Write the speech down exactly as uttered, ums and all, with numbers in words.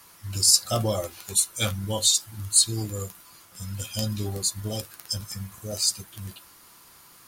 The scabbard was embossed in silver and the handle was black and encrusted with